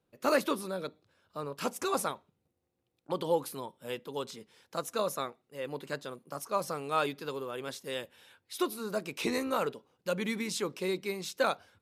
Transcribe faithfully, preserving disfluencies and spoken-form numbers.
ただ一つなんかあの達川さん、元ホークスのヘッドコーチ達川さん、えー、元キャッチャーの達川さんが言ってたことがありまして、一つだけ懸念があると。 ダブリュービーシー を経験した